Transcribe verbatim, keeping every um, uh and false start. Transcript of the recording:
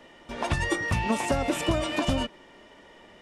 No sabes cuánto